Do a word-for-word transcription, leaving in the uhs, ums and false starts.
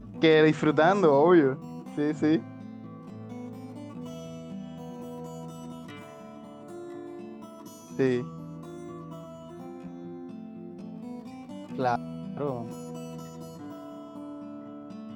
Que disfrutando, obvio. Sí, sí. Sí, claro.